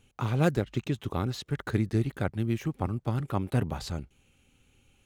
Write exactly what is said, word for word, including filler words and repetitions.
اعلی درجٕ کس دکانس پیٹھ خریدٲری کرنہٕ وز چھ پنن پان کمتر باسان۔